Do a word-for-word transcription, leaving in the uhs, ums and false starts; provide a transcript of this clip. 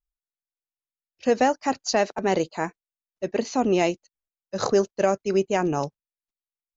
Rhyfel Cartref America, y Brythoniaid, y Chwyldro Diwydiannol.